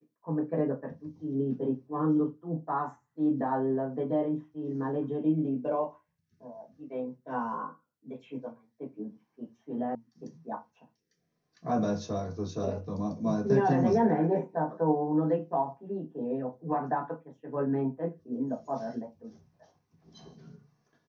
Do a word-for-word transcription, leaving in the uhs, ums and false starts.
come credo per tutti i libri, quando tu passi dal vedere il film a leggere il libro, eh, diventa decisamente più difficile che ti piaccia. Ah beh, certo, certo, ma, Il ma te Signore come... degli Anelli è stato uno dei pochi che ho guardato piacevolmente il film dopo aver letto il libro.